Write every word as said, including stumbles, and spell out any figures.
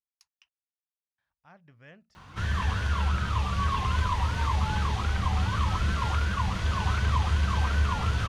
Advent.